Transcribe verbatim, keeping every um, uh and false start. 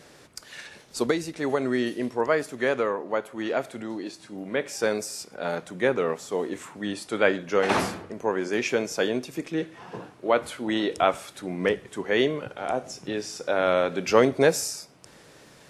So basically, when we improvise together, what we have to do is to make sense uh, together. So if we study joint improvisation scientifically, what we have to make to aim at is uh, the jointness